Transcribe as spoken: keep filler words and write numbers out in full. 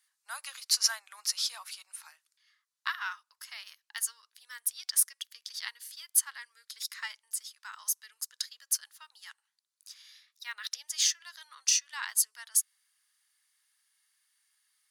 Neugierig zu sein lohnt sich hier auf jeden Fall. Ah, okay. Also wie man sieht, es gibt wirklich eine Vielzahl an Möglichkeiten, sich über Ausbildungsbetriebe zu informieren. Ja, nachdem sich Schülerinnen und Schüler also über das